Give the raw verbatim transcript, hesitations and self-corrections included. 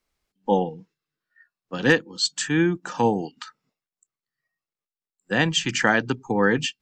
bowl, but it was too cold. Then she tried the porridge